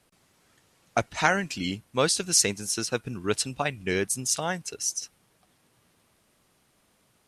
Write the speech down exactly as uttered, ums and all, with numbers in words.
Apparently, most of the sentences have been written by nerds and scientists.